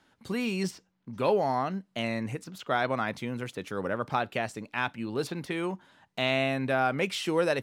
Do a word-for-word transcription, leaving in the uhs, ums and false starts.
please go on and hit subscribe on iTunes or Stitcher or whatever podcasting app you listen to. And uh, make sure that if